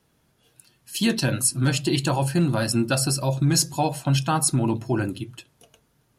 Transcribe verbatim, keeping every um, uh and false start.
Viertens möchte ich darauf hinweisen, dass es auch Missbrauch von Staatsmonopolen gibt.